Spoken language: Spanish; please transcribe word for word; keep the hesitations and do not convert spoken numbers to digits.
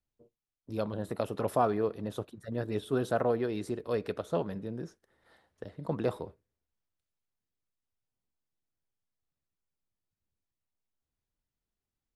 digamos en este caso otro Fabio, en esos quince años de su desarrollo y decir, oye, ¿qué pasó? ¿Me entiendes? O sea, es bien complejo.